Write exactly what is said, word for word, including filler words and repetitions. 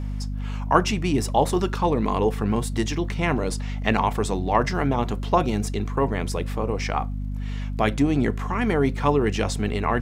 R G B is also the color model for most digital cameras and offers a larger amount of plugins in programs like Photoshop. By doing your primary color adjustment in R G B,